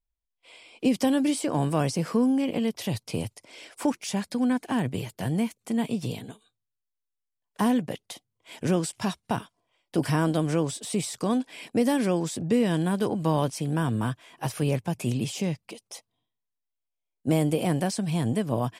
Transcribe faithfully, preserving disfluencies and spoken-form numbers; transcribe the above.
Utan att bry sig om vare sig hunger eller trötthet fortsatte hon att arbeta nätterna igenom. Albert, Rose pappa, tog hand om Rose syskon medan Rose bönade och bad sin mamma att få hjälpa till i köket. Men det enda som hände var